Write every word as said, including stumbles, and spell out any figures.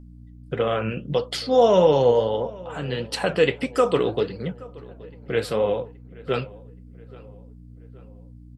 그런 뭐 투어 하는 차들이 픽업을 오거든요. 그래서 그런